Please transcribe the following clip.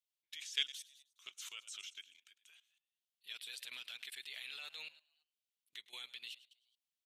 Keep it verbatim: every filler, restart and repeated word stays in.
dich selbst kurz vorzustellen, bitte. Ja, zuerst einmal danke für die Einladung. Geboren bin ich